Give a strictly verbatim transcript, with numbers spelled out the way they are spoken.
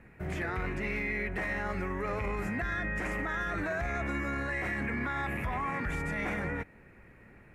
John Deere down the road, not just my love of the land or my farmer's tan.